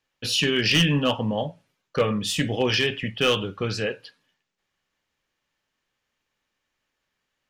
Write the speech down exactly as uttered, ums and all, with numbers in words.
Monsieur Gillenormand, comme subrogé tuteur de Cosette.